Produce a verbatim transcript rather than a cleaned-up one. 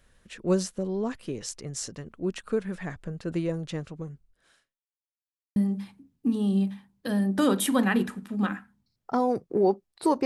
was the luckiest incident which could have happened to the young gentleman. 嗯，你嗯都有去过哪里徒步吗？嗯，我坐